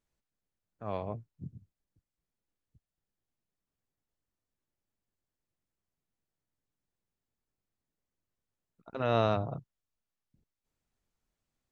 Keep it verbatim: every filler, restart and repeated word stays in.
اه. انا